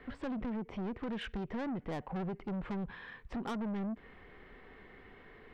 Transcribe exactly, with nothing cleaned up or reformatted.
Solidarität wurde später mit der Covid-Impfung zum Argument